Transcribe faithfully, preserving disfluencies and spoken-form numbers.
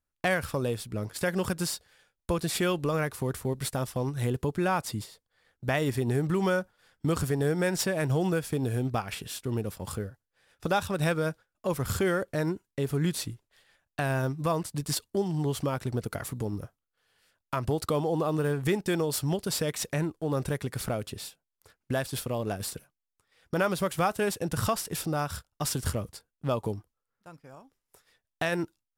erg van levensbelang. Sterker nog, het is potentieel belangrijk voor het voortbestaan van hele populaties. Bijen vinden hun bloemen, muggen vinden hun mensen en honden vinden hun baasjes door middel van geur. Vandaag gaan we het hebben over geur en evolutie. Uh, want dit is onlosmakelijk met elkaar verbonden. Aan bod komen onder andere windtunnels, mottenseks en onaantrekkelijke vrouwtjes. Blijf dus vooral luisteren. Mijn naam is Max Waterhuis en te gast is vandaag Astrid Groot. Welkom. Dank u wel. En